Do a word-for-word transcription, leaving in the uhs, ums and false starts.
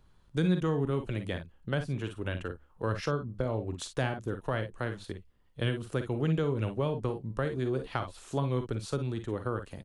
Then the door would open again, messengers would enter, or a sharp bell would stab their quiet privacy, and it was like a window in a well-built, brightly lit house flung open suddenly to a hurricane.